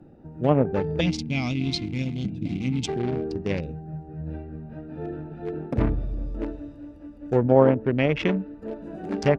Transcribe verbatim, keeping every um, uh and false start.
one of the best values available to the industry today. For more information,